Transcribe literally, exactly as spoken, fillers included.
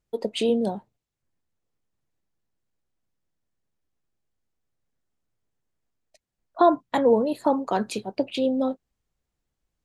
Tôi tập gym rồi. Không, ăn uống thì không, còn chỉ có tập gym thôi.